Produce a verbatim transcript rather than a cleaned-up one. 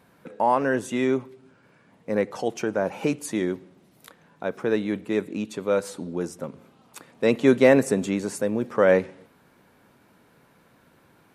honors you in a culture that hates you, I pray that you would give each of us wisdom. Thank you again. It's in Jesus' name we pray.